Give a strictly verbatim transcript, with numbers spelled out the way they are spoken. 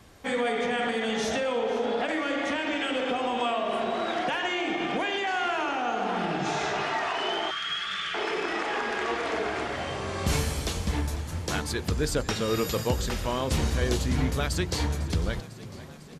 Heavyweight champion is still heavyweight champion of the Commonwealth, Danny Williams. That's it for this episode of the Boxing Files from K O T V Classics. Until next